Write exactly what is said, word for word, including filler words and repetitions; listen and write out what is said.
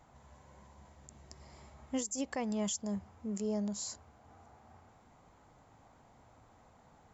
жди конечно венус